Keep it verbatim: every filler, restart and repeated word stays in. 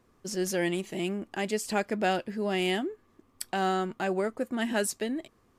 or anything. I just talk about who I am. Um, I work with my husband